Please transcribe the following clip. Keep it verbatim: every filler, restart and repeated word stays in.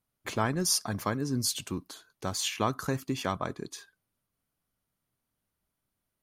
Ein kleines, ein feines Institut, das schlagkräftig arbeitet.